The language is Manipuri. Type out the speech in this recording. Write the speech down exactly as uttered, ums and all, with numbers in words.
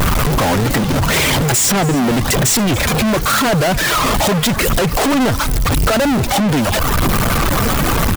ꯀꯥꯎꯔꯒ ꯑꯁꯥꯕ ꯅꯨꯃꯤꯠ ꯑꯁꯤꯒꯤ ꯃꯈꯥꯗ ꯍꯧꯖꯤꯛ ꯑꯩꯈꯣꯏꯅ ꯀꯔꯝ ꯐꯝꯗꯣꯏꯅꯣ